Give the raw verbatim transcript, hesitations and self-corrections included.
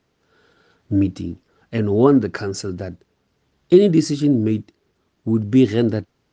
meeting and warned the council that any decision made would be rendered